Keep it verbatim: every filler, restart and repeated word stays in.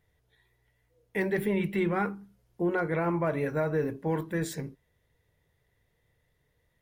En definitiva, una gran variedad de deportes en